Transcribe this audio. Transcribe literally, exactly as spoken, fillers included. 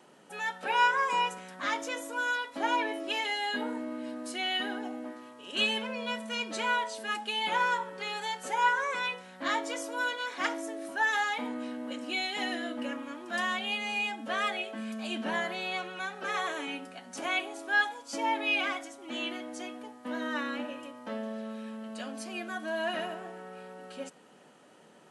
My prayers, I just wanna play with you too. Even if they judge, fuck it, I'll do the time. I just wanna have some fun with you. Got my mind in your body, and your body on my mind. Got a taste for the cherry, I just need to take a bite. Don't tell your mother. Kiss